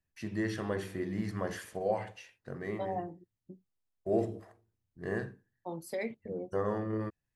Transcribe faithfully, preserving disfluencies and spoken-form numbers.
te deixa mais feliz, mais forte também, né? É, Corpo, né? com certeza.